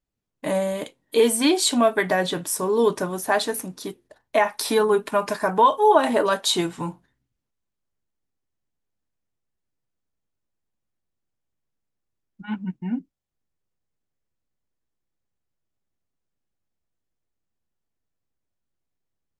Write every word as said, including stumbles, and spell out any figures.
É, existe uma verdade absoluta? Você acha assim que é aquilo e pronto, acabou? Ou é relativo? Uhum.